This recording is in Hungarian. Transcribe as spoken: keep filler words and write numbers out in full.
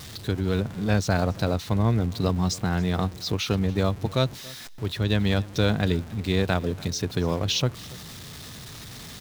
körül lezár a telefonom, nem tudom használni a social media appokat, úgyhogy emiatt eléggé rá vagyok kényszerítve, hogy olvassak.